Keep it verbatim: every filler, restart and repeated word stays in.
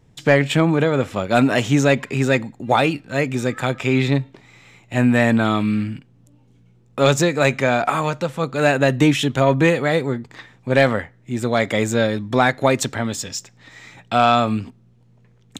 spectrum, whatever the fuck. I'm, he's like he's like white, like he's like Caucasian, and then um, what's it like? Uh, oh, what the fuck? That that Dave Chappelle bit, right? Where whatever. He's a white guy. He's a black white supremacist. Um,